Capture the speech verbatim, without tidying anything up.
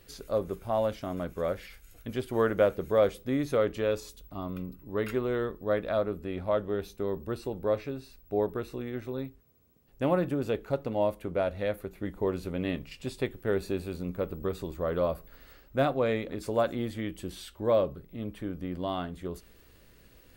of the polish on my brush. And just a word about the brush. These are just um, regular, right out of the hardware store, bristle brushes, boar bristle usually. Then what I do is I cut them off to about half or three quarters of an inch. Just take a pair of scissors and cut the bristles right off. That way it's a lot easier to scrub into the lines. You'll